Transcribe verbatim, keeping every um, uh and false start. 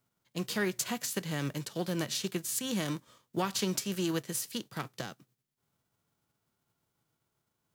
and Carrie texted him and told him that she could see him watching T V with his feet propped up.